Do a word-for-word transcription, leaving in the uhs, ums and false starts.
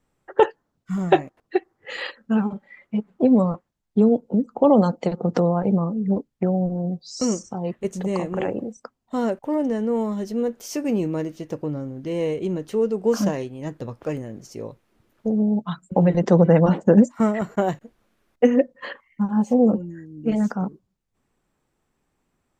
はい。なるほど。え、今、よ、んコロナってことは今、よ、4うん。歳えっとね、とかくもう、らいですか？はい、コロナの始まってすぐに生まれてた子なので、今ちょうどはい。ごさいになったばっかりなんですよ。おー、あ、おめでとうございます。はい。ああ、そう。そうなんえ、なんか、です。